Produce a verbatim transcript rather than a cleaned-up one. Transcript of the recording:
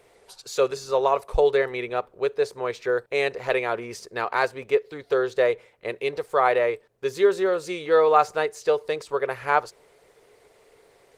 So this is a lot of cold air meeting up with this moisture and heading out east. Now, as we get through Thursday and into Friday, the zero zero Z Euro last night still thinks we're going to have